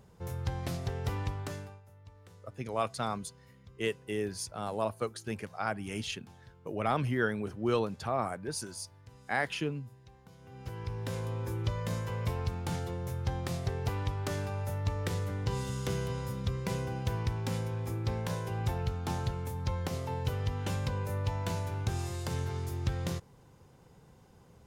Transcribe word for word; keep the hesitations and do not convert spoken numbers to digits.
I think a lot of times it is uh, a lot of folks think of ideation, but what I'm hearing with Will and Todd, this is action.